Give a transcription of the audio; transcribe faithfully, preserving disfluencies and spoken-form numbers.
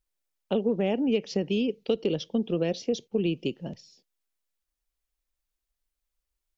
El govern hi accedí tot i les controvèrsies polítiques.